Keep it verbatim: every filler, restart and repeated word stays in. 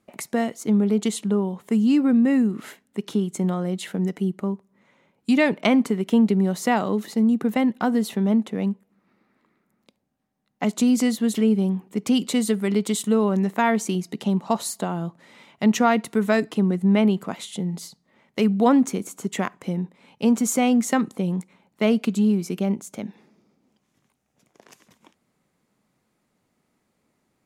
experts in religious law, for you remove the key to knowledge from the people. You don't enter the kingdom yourselves, and you prevent others from entering." As Jesus was leaving, the teachers of religious law and the Pharisees became hostile and tried to provoke him with many questions. They wanted to trap him into saying something they could use against him.